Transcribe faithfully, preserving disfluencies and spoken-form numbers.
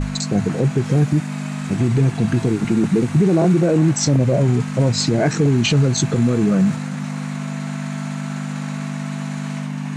تستخدم الارض بتاعتي هجيب بيها الكمبيوتر الجديد، لان الكمبيوتر اللي عندي بقى له مية سنه بقى وخلاص يعني اخره يشغل سوبر ماريو يعني.